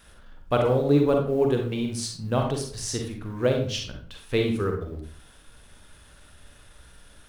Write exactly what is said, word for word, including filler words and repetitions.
but only when order means not a specific arrangement favorable